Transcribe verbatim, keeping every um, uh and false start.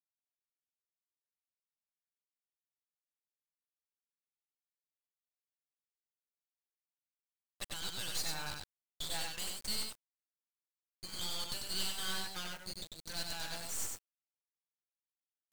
o sea, realmente no tendría nada de malo que tú trataras